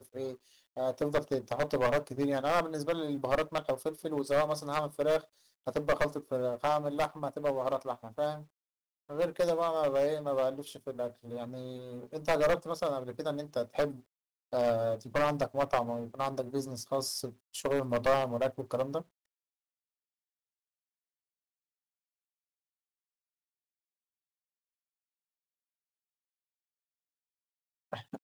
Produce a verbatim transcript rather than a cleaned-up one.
ايه، آه تفضل ت- تحط بهارات كتير. يعني انا بالنسبه لي البهارات ملح وفلفل، وسواء مثلا هعمل فراخ هتبقى خلطه فراخ، هعمل لحمه هتبقى بهارات لحمه، فاهم؟ غير كده بقى ما بقى ايه، ما بقلبش في الاكل يعني. انت جربت مثلا قبل كده ان انت تحب آه تكون عندك مطعم او يكون عندك بيزنس خاص بشغل المطاعم والاكل والكلام ده؟